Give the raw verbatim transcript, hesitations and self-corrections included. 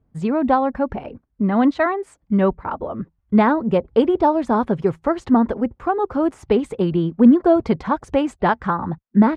Zero dollar copay. No insurance? No problem. Now get eighty dollars off of your first month with promo code space eighty when you go to Talkspace dot com. Match